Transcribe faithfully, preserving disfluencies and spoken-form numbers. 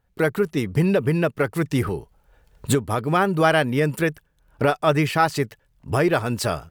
प्रकृति भिन्न भिन्न प्रकृति हो जो भगवानद्वारा नियन्त्रित र अधिशासित भइरहन्छ।